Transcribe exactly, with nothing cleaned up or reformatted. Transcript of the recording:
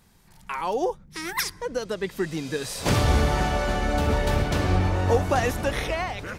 Auw, dat heb ik verdiend dus. Opa is te gek!